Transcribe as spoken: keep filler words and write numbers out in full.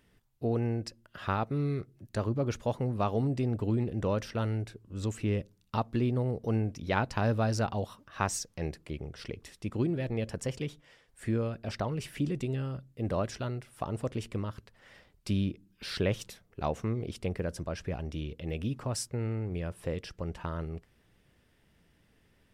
und haben darüber gesprochen, warum den Grünen in Deutschland so viel Ablehnung und ja teilweise auch Hass entgegenschlägt. Die Grünen werden ja tatsächlich für erstaunlich viele Dinge in Deutschland verantwortlich gemacht, die schlecht laufen. Ich denke da zum Beispiel an die Energiekosten. Mir fällt spontan